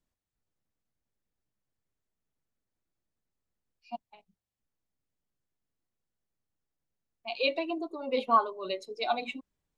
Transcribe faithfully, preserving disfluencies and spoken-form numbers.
হ্যাঁ, হ্যাঁ, এটা কিন্তু তুমি বেশ ভালো বলেছো যে অনেক